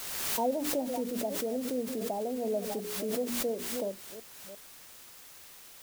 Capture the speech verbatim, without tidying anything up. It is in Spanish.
Hay dos clasificaciones principales de los subtipos de T O P.